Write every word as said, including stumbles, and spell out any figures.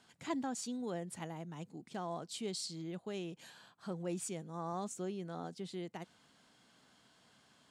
看到新闻才来买股票哦，确实会很危险哦。所以呢，就是大